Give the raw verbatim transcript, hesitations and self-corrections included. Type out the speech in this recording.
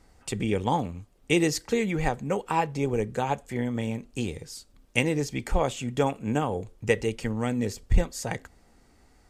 to be alone, it is clear you have no idea what a God-fearing man is. And it is because you don't know that they can run this pimp cycle